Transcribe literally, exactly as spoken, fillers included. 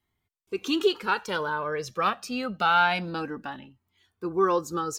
The Kinky Cocktail Hour is brought to you by Motor Bunny, the world's most